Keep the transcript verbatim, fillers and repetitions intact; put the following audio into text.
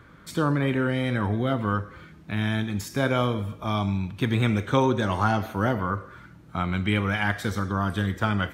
exterminator in or whoever, and instead of um, giving him the code that I'll have forever um, and be able to access our garage anytime, I